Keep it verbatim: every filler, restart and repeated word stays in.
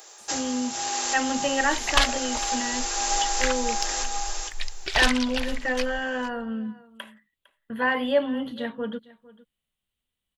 Sim, é muito engraçado isso, né? Tipo, a música, ela varia muito de acordo